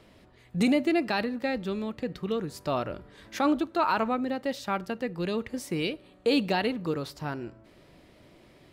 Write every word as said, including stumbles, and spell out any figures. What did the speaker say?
দিনে দিনে গাড়ির গায়ে জমে ওঠে ধুলোর স্তর। সংযুক্ত আরব আমিরাতের শারজাতে গড়ে উঠেছে এই গাড়ির গোরস্থান।